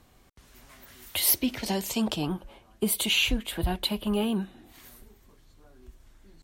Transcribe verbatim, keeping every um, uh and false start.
To speak without thinking is to shoot without taking aim.